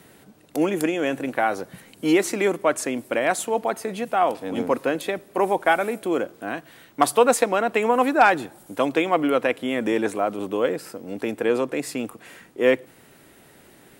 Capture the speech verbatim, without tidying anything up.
um livrinho entra em casa. E esse livro pode ser impresso ou pode ser digital. O importante é provocar a leitura, né? Mas toda semana tem uma novidade. Então tem uma bibliotequinha deles lá dos dois, um tem três, outro tem cinco. É,